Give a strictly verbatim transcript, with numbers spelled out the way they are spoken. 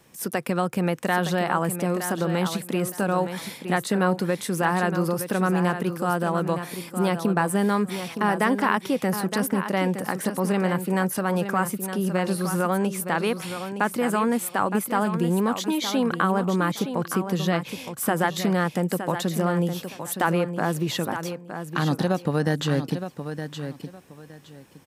sú také veľké metráže, také ale stiahujú sa do menších priestorov. Radšej majú tú väčšiu záhradu so stromami napríklad, alebo s nejakým bazénom. A Danka, aký je ten súčasný trend, ak sa pozrieme na financovanie klasických versus zelených stavieb? Patria zelené stavby stále k výnimočnejším, alebo máte pocit, že sa začína tento počet zelených stavieb zvyšovať? Áno, treba povedať, že keď